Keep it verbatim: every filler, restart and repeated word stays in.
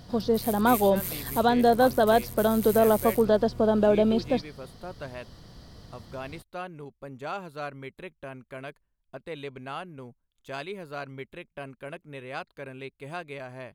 José Saramago, a banda dels debats per on tota la facultat es poden veure més ਵਿਵਸਥਾ ਤਹਿਤ ਅਫਗਾਨਿਸਤਾਨ ਨੂੰ ਪੰਜਾਹ ਹਜ਼ਾਰ ਮੀਟ੍ਰਿਕ ਟਨ ਕਣਕ ਅਤੇ ਲਿਬਨਾਨ ਨੂੰ ਚਾਲੀ ਹਜ਼ਾਰ ਮੀਟ੍ਰਿਕ ਟਨ ਕਣਕ ਨਿਰਯਾਤ ਕਰਨ ਲਈ ਕਿਹਾ ਗਿਆ ਹੈ।